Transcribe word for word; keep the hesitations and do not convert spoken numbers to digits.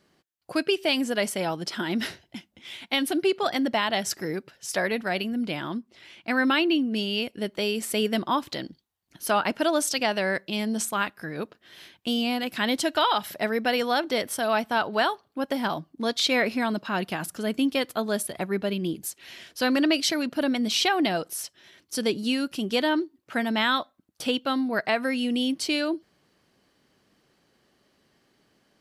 Quippy things that I say all the time. And some people in the Badass group started writing them down and reminding me that they say them often. So I put a list together in the Slack group and it kind of took off. Everybody loved it. So I thought, well, what the hell? Let's share it here on the podcast because I think it's a list that everybody needs. So I'm going to make sure we put them in the show notes so that you can get them, print them out, tape them wherever you need to.